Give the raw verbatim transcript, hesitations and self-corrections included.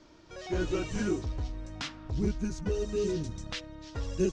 As I do with this money.